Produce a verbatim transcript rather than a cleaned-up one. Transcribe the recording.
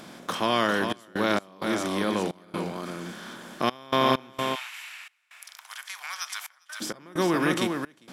card as well. He's a yellow one on him. Um, would it be one of the defenders? I'm gonna go with Ricky.